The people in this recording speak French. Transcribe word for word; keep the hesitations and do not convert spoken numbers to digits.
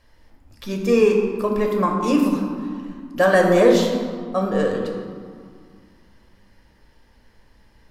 qui était complètement ivre, dans la neige, en, euh,